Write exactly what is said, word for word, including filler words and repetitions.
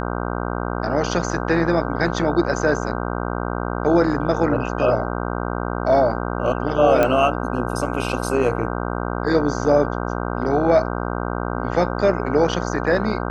يعني هو الشخص التاني ده ما ما كانش موجود اساسا، هو اللي دماغه اللي مخترعه. اه، دماغه هو اه يعني هو اللي... عنده انفصام في الشخصية كده. ايوه بالظبط، اللي هو مفكر اللي هو شخص تاني